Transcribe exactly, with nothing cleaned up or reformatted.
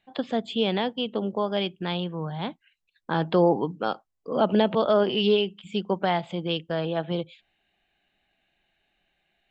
तो सच ही है ना कि तुमको अगर इतना ही वो है, आ, तो अ, अपना प- अ, ये किसी को पैसे देकर या फिर